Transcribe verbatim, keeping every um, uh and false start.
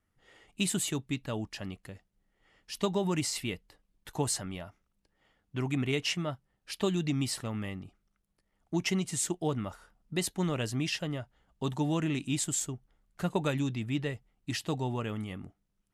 Isus je upitao učenike: što govori svijet? Tko sam ja? Drugim riječima, što ljudi misle o meni? Učenici su odmah, bez puno razmišljanja, odgovorili Isusu kako ga ljudi vide i što govore o njemu.